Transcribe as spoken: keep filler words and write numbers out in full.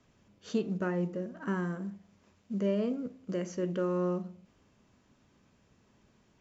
hit by the ah then there's a door